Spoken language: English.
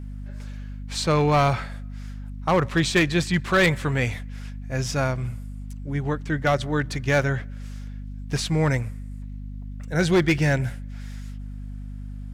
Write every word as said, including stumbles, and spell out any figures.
So uh, I would appreciate just you praying for me as um, we work through God's Word together this morning. And as we begin,